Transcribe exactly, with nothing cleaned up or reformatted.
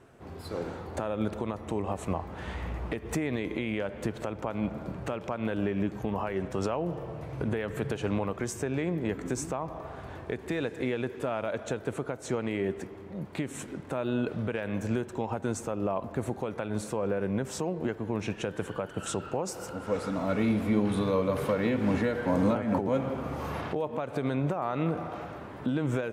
tara li tkun għat-tul ħafna. It-tieni hija t-tip tal-pannelli li jkunu ħajjintużaw, dejjem fittex il-monokristallin jekk tista'. It-tielet hija li tara ċ-ċertifikazzjonijiet kif tal-brand li tkun ħadd installa kif ukoll tal-installer innifsu, jekk ikun xi ċertifikat kif suppost. U forsi naqa' reviews u dawn l-affarijiet mhux hekk online ukoll. U apparti minn dan l-inverter